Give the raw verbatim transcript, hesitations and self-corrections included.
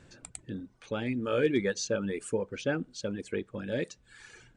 In plain mode we get seventy-four percent, seventy-three point eight.